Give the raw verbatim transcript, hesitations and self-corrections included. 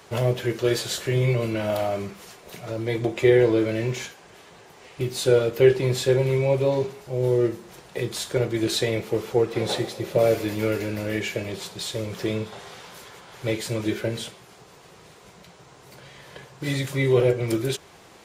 Now to replace the screen on um, a MacBook Air eleven inch. It's a thirteen seventy model, or it's gonna be the same for fourteen sixty-five, the newer generation. It's the same thing, makes no difference. Basically what happened with this